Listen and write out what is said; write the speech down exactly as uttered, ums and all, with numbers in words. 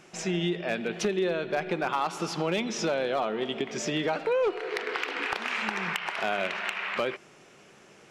And Attilia back in the house this morning, so yeah, really good to see you guys. Woo! Uh, both